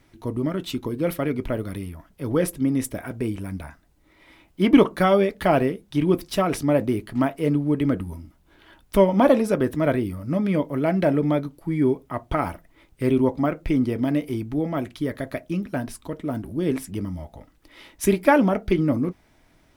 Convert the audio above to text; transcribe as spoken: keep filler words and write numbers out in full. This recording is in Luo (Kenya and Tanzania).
kod dwe mar ochiko higa aluf ariyo gi prariyo gariyo e Westminster Abbey, London. Ibiro kawe kare gi Ruoth Charles mar adek ma en wuode maduong'. Tho mar Elizabeth mar ariyo nomiyo oland ndalo mag kuyo apar e riwruok mar pinje mane ei bwo Malkia kaka England, Scotland, Wales gi mamoko. Sirikal mar pinyno